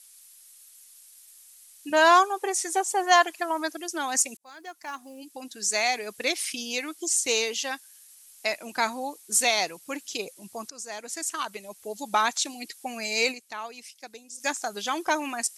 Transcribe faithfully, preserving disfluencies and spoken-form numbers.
Não, não precisa ser zero quilômetros não, assim, quando é o carro um ponto zero, eu prefiro que seja, eh, um carro zero, por quê? um ponto zero você sabe, né, o povo bate muito com ele e tal, e fica bem desgastado. Já um carro mais